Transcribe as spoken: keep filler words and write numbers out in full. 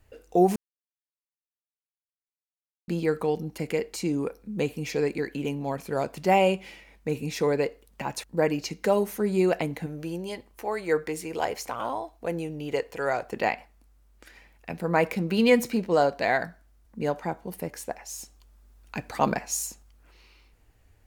over be your golden ticket to making sure that you're eating more throughout the day, making sure that that's ready to go for you and convenient for your busy lifestyle when you need it throughout the day. And for my convenience people out there, meal prep will fix this. I promise.